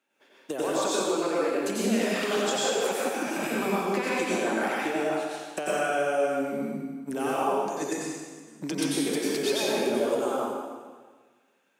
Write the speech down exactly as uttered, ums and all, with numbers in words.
Ja, dat was ook wel een tien jaar. Maar hoe kijk je daarnaar? Ja. Um, nou, er zijn wel